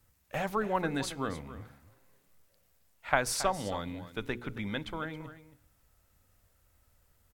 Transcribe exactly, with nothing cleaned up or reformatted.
Everyone in this room has someone that they could be mentoring